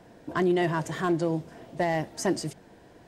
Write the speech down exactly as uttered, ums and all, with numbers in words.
and you know how to handle their sense of